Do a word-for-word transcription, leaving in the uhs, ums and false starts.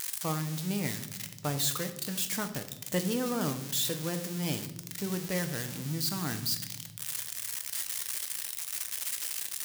far and near, by script and trumpet, that he alone should wed the maid who would bear her in his arms,